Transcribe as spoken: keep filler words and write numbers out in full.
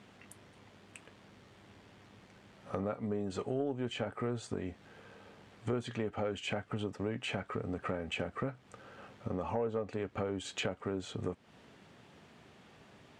And that means that all of your chakras, the vertically opposed chakras of the root chakra and the crown chakra, and the horizontally opposed chakras of the